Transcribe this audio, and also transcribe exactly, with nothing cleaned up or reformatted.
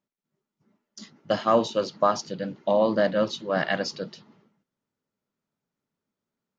The house was busted and all the adults were arrested.